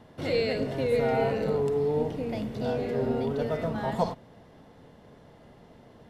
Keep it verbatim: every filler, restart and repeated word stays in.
Thank you. Thank you. Thank you. แล้วก็ต้องขอขอบ